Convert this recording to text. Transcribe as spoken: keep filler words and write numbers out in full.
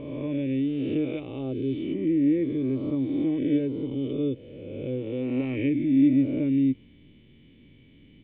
à suivre les sanctions et être la République islamique.